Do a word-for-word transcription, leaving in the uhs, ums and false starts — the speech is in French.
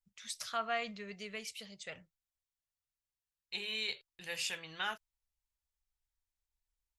tout ce travail de, d'éveil spirituel. Et le cheminement,